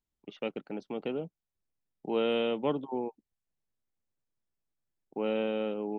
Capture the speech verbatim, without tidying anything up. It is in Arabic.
مش فاكر كان اسمه كده. وبرضه و...